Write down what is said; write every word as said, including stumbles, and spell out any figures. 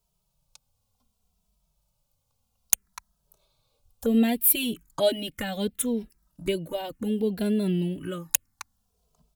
Tomati or ni karotu be gwa kpongbo gan nonu lo.